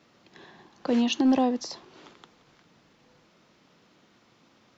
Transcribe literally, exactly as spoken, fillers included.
конечно нравится